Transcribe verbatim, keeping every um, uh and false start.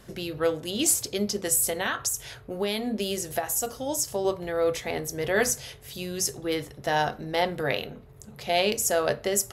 be released into the synapse when these vesicles full of neurotransmitters fuse with the membrane. Okay, so at this